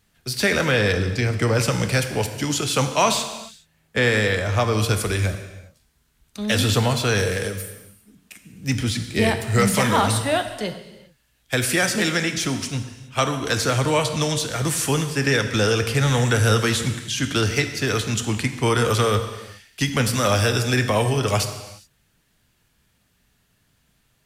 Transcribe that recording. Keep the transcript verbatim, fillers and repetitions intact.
Og så taler jeg med, det har vi gjort alle sammen med Kasper, vores producer, som også øh, har været udsat for det her. Mm. Altså som også øh, lige pludselig øh, ja, hørt fra nogen. Jeg har også hørt det. halvfjerds elleve ni tusind. Har du, altså, har du også nogen, har du fundet det der blad, eller kender nogen, der havde, hvor I sådan cyklede hen til og sådan skulle kigge på det, og så gik man sådan og havde det sådan lidt i baghovedet resten?